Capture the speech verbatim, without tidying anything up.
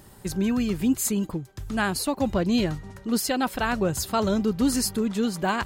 dois mil e vinte e cinco. Na sua companhia, Luciana Fraguas, falando dos estúdios da